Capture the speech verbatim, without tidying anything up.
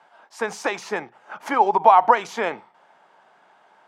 Sensation, feel the vibration.